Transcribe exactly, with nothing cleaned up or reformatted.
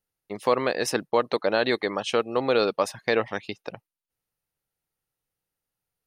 Informe es el puerto canario que mayor número de pasajeros registra.